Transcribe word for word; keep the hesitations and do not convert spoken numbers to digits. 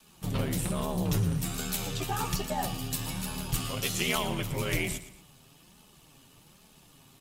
Place on. What you got today? But it's the only place.